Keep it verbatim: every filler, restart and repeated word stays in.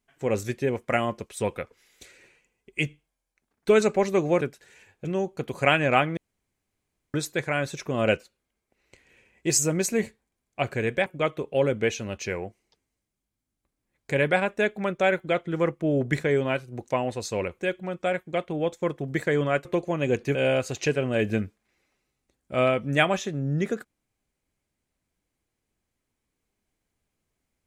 развитие в правилната посока. И той започва да говори, но като храни Рагни, листите храни всичко наред. И се замислих, а къде бях, когато Оле беше начело? Къде бяха тези коментари, когато Ливърпул убиха Юнайтед буквално с Оле? Тези коментари, когато Уотфорд убиха Юнайтед толкова негатив е, с четири на едно. Е, нямаше никакъв